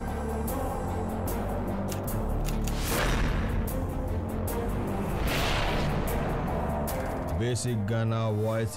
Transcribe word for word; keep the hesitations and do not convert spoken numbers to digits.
బేసిక్గా నా వాయిస్